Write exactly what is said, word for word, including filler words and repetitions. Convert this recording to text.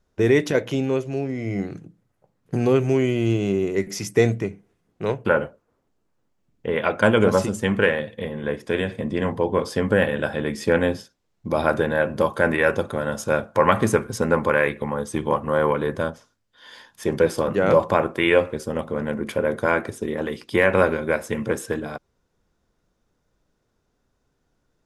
Derecha aquí no es muy, no es muy existente, ¿no? Claro. Eh, acá lo que pasa Así, siempre en la historia argentina un poco, siempre en las elecciones vas a tener dos candidatos que van a ser, por más que se presenten por ahí, como decís vos, nueve boletas, siempre son dos ya, partidos que son los que van a luchar acá, que sería la izquierda, que acá siempre se la